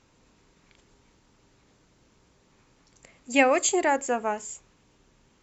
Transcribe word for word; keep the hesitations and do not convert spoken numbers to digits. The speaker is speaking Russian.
я очень рад за вас